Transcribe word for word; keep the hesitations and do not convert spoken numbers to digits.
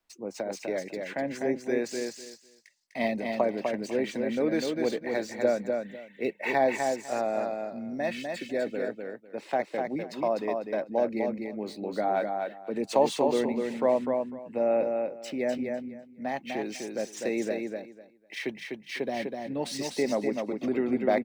let's ask A I to translate this and apply the translation. And notice what it has done. It has uh, meshed together the fact that we taught it that login was logad, but it's also learning from the T M matches that say that should should should add no sistema, which would literally back